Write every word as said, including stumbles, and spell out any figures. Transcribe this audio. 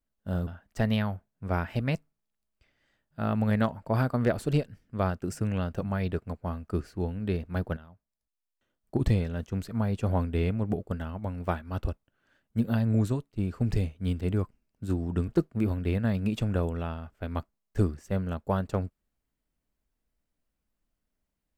uh, Chanel và Hermes. Uh, một ngày nọ có hai con vẹo xuất hiện và tự xưng là thợ may được Ngọc Hoàng cử xuống để may quần áo. Cụ thể là chúng sẽ may cho hoàng đế một bộ quần áo bằng vải ma thuật. Những ai ngu dốt thì không thể nhìn thấy được, dù đứng tức vị hoàng đế này nghĩ trong đầu là phải mặc thử xem là quan trong